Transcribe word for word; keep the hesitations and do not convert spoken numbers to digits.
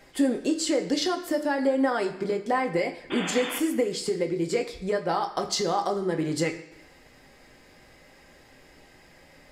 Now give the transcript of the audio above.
Tüm iç ve dış hat seferlerine ait biletler de ücretsiz değiştirilebilecek ya da açığa alınabilecek.